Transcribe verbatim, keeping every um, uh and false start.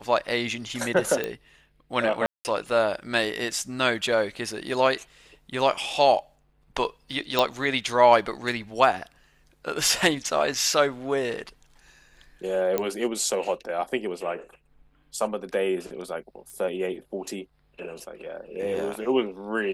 of like Asian humidity when it when it's like that, mate. It's no joke, is it? You're like you're like hot, but you're like really dry, but really wet at the same time. It's so weird. Yeah, it was it was so hot there. I think it was like some of the days it was like what, thirty-eight, forty, and it was like yeah, yeah, yeah. It was it was really